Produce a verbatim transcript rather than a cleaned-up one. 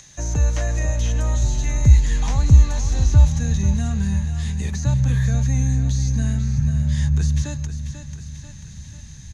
we wieczności, honimy se za wtedinami, jak za prchawym snem, bez przed